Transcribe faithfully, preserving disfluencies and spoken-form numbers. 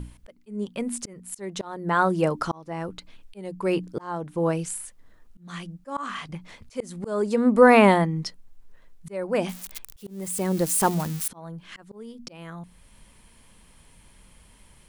But in the instant Sir John Malyoe called out, in a great loud voice, "My God, 'tis William Brand!" Therewith came the sound of someone falling heavily down.